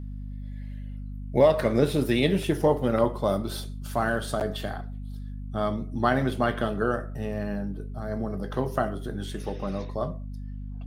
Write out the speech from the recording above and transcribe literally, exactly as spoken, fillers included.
Welcome. This is the Industry four point oh Club's Fireside Chat. Um, my name is Mike Unger, and I am one of the co-founders of Industry four point oh Club.